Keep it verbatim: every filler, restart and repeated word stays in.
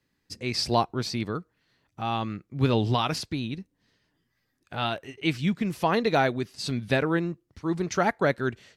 a slot receiver um, with a lot of speed. Uh, if you can find a guy with some veteran proven track record